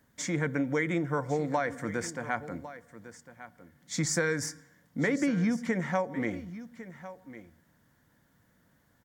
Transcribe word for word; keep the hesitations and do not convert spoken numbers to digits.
She had been waiting her whole life for this to happen. She says, maybe you can help me.